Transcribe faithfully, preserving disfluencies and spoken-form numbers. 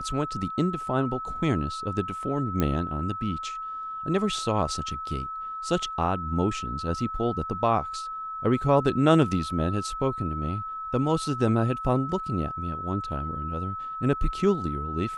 went to the indefinable queerness of the deformed man on the beach. I never saw such a gait, such odd motions as he pulled at the box. I recalled that none of these men had spoken to me, that most of them I had found looking at me at one time or another in a peculiarly